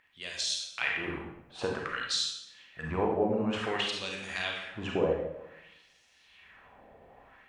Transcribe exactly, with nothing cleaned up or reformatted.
"Yes, I do," said the prince, and the old woman was forced to let him have his way.